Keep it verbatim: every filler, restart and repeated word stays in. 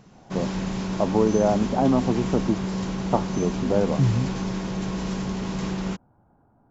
So. Obwohl der nicht einmal versucht hat, dieses Fach zu wechseln selber. Mhm.